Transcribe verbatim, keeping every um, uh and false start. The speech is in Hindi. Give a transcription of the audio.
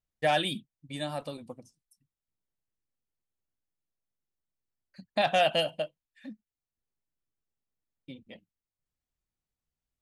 जाली बिना हाथों के पकड़ सकते हैं। ठीक है।